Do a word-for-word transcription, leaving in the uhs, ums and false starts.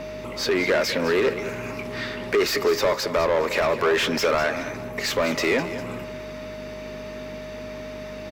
so you guys can read it. Basically talks about all the calibrations that I explained to you.